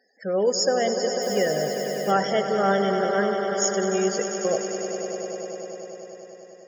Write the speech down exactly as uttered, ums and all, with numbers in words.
who also entered the earth by headline in the Lancaster Music Book.